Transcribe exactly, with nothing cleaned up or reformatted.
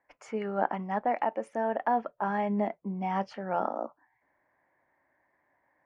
to another episode of Unnatural.